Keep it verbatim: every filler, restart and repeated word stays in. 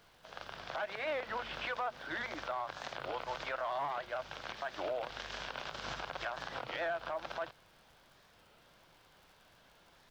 Стареющего сына он, умирая, понес. Я светом под...